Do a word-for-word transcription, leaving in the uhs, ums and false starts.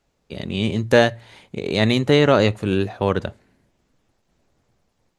يعني انت يعني انت ايه رأيك في الحوار ده؟